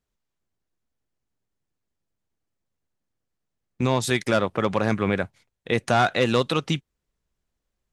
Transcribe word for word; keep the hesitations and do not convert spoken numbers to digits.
No, sí, claro, pero por ejemplo, mira, está el otro tipo.